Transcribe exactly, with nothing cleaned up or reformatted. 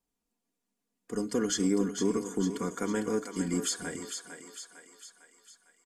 Pronto lo siguió un tour junto a Kamelot y Livesay.